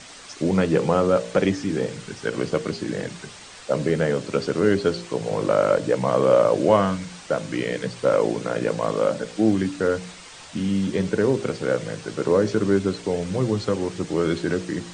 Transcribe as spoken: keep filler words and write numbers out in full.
una llamada Presidente, cerveza Presidente. También hay otras cervezas como la llamada One, también está una llamada República y entre otras realmente, pero hay cervezas con muy buen sabor, se puede decir aquí,